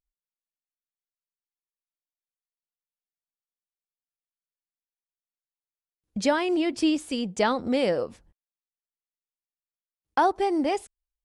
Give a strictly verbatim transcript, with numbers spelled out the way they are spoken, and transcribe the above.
Join U T C Don't Move. Open this